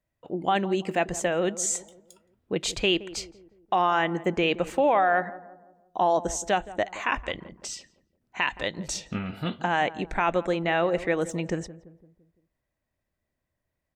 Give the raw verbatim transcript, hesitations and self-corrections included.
one week of episodes, which taped on the day before all the stuff that happened happened. Mm-hmm. Uh, you probably know if you're listening to this